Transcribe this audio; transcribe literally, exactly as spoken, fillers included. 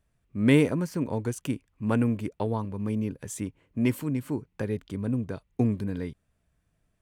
ꯃꯦ ꯑꯃꯁꯨꯡ ꯑꯣꯒꯁꯠꯀꯤ ꯃꯅꯨꯡꯒꯤ ꯑꯋꯥꯡꯕ ꯃꯩꯅꯤꯜ ꯑꯁꯤ ꯅꯤꯐꯨ ꯅꯤꯐꯨ ꯇꯔꯦꯠꯀꯤ ꯃꯅꯨꯡꯗ ꯎꯪꯗꯨꯅ ꯂꯩ꯫